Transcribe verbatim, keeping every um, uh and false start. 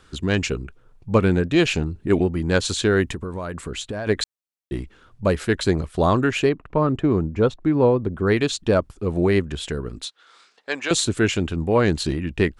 as mentioned, but in addition, it will be necessary to provide for static stability by fixing a flounder-shaped pontoon just below the greatest depth of wave disturbance, and just sufficient in buoyancy to take